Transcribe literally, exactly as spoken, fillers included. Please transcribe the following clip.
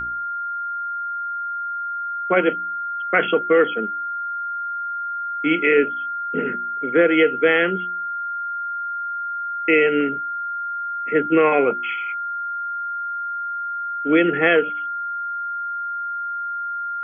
quite a special person. He is very advanced in his knowledge. Wynn has